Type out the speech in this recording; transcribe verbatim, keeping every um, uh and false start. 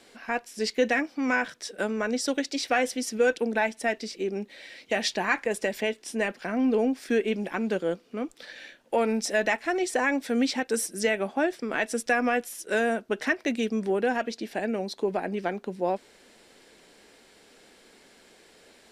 hat, sich Gedanken macht, äh, man nicht so richtig weiß, wie es wird und gleichzeitig eben ja stark ist, der Fels in der Brandung für eben andere. Ne? Und äh, da kann ich sagen, für mich hat es sehr geholfen. Als es damals äh, bekannt gegeben wurde, habe ich die Veränderungskurve an die Wand geworfen.